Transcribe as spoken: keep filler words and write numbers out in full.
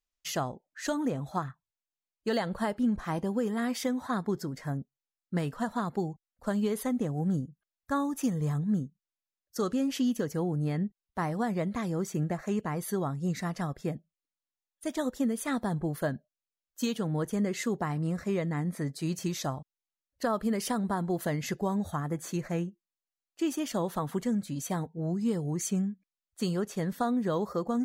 手双联画，由两块并排的未拉伸画布组成，每块画布宽约 三点五米，高近两米。左边是一九九五年百万人大游行的黑白丝网印刷照片，在照片的下半部分，接踵摩肩的数百名黑人男子举起手，照片的上半部分是光滑的漆黑，这些手仿佛正举向无月无星，仅由前方柔和光